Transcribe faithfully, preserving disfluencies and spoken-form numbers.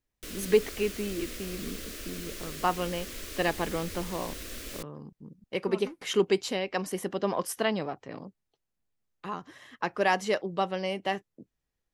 zbytky té bavlny, teda pardon, toho, um, jakoby těch šlupiček a musí se potom odstraňovat, jo. A akorát, že u bavlny ta,